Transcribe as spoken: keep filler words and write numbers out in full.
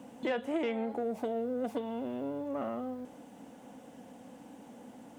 อย่าทิ้งกูนะ